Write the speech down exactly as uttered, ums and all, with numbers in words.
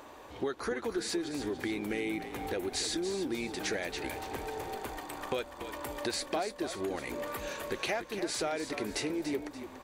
where critical decisions were being made that would soon lead to tragedy. But despite this warning, the captain decided to continue the